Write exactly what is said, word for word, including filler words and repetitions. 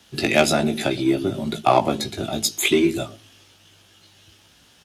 er seine Karriere und arbeitete als Pfleger.